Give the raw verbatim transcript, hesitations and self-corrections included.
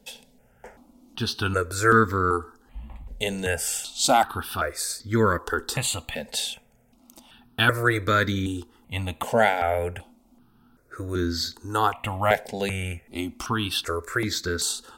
just an observer in this sacrifice. You're a participant. Everybody in the crowd who is not directly a priest or priestess